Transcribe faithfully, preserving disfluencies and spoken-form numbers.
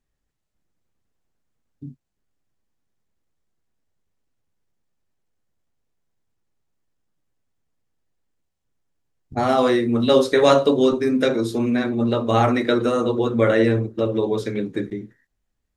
हाँ भाई, मतलब उसके बाद तो बहुत दिन तक सुनने, मतलब बाहर निकलता था तो बहुत बड़ाई मतलब लोगों से मिलती थी।